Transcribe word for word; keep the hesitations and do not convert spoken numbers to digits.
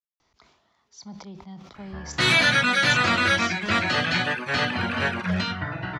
смотреть на твоей странице.